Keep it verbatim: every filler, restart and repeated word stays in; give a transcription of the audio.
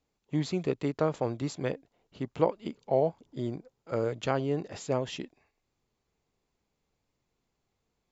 using the data from this map he plotted it all in a giant Excel sheet